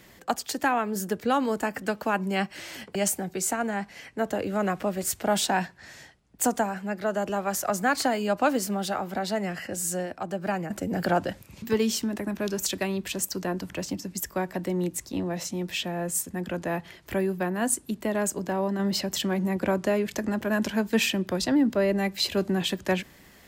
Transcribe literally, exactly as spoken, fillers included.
Odczytałam z dyplomu, tak dokładnie jest napisane. No to Iwona, powiedz proszę, co ta nagroda dla Was oznacza i opowiedz może o wrażeniach z odebrania tej nagrody. Byliśmy tak naprawdę dostrzegani przez studentów wcześniej w środowisku akademickim, właśnie przez nagrodę Pro Juvenes i teraz udało nam się otrzymać nagrodę już tak naprawdę na trochę wyższym poziomie, bo jednak wśród naszych też